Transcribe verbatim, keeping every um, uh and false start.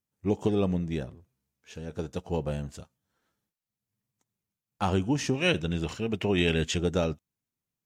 לא כולל המונדיאל, שהיה כזה תקוע באמצע. הריגוש יורד, אני זוכר בתור ילד שגדל,